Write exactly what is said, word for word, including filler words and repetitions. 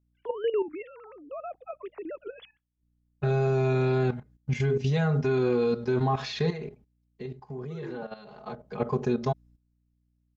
Euh, je viens de, de marcher et courir euh, à, à côté de...